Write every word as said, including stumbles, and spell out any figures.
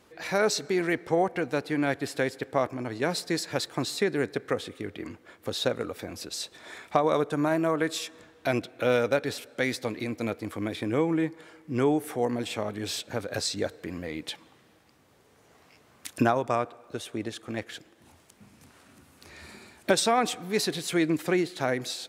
has been reported that the United States Department of Justice has considered to prosecute him for several offenses. However, to my knowledge, and uh, that is based on internet information only, no formal charges have as yet been made. Now about the Swedish connection. Assange visited Sweden three times